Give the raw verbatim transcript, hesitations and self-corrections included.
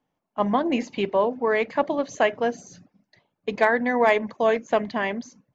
Among these people were a couple of cyclists, a gardener who I employed sometimes,